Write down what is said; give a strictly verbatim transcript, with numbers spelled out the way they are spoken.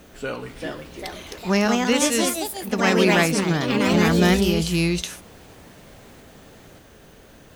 Sally. Sally. Well, well this, this is, is the way we raise money, money. and our money is used